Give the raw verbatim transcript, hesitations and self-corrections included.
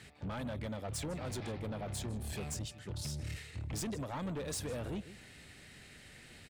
Meiner Generation, also der Generation vierzig plus. Wir sind im Rahmen der S W R